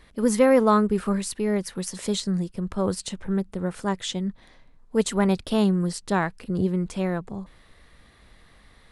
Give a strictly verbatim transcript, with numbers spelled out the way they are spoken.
It was very long before her spirits were sufficiently composed to permit the reflection, which when it came was dark and even terrible.